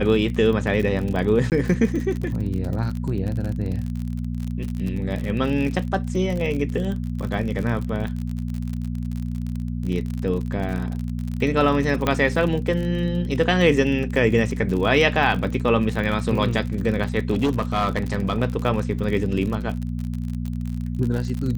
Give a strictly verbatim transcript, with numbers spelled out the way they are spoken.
baru itu masalahnya udah yang baru. Oh iya, laku ya ternyata ya. Enggak, emang cepat sih yang kayak gitu. Makanya kenapa? Gitu Kak. Mungkin kalau misalnya prosesor mungkin itu kan Ryzen ke generasi kedua ya Kak. Berarti kalau misalnya langsung hmm. loncat ke generasi tujuh bakal kencang banget tuh Kak, meskipun Ryzen lima Kak. Generasi tujuh